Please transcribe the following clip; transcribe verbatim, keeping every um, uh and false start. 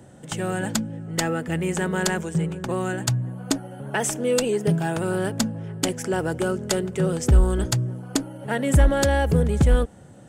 Chola, ndabakaniza malavu zinikola. Pass me weeds, make I roll up. Next love a girl turn to a stoner. Kaniza malavu ni chonk.